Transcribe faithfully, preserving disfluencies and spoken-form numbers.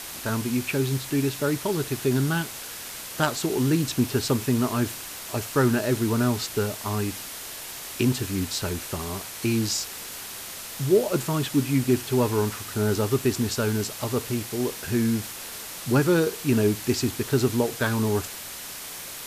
down, but you've chosen to do this very positive thing, and that that sort of leads me to something that I've I've thrown at everyone else that I've interviewed so far, is what advice would you give to other entrepreneurs, other business owners, other people who, whether, you know, this is because of lockdown or